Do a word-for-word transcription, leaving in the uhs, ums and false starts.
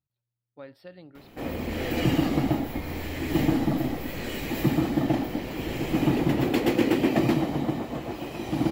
While selling respirators,